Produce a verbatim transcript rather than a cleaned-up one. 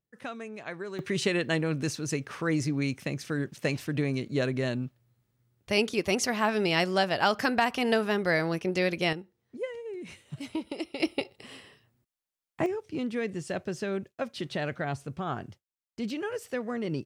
for coming. I really appreciate it. And I know this was a crazy week. Thanks for, thanks for doing it yet again. Thank you. Thanks for having me. I love it. I'll come back in November and we can do it again. Yay. I hope you enjoyed this episode of Chit Chat Across the Pond. Did you notice there weren't any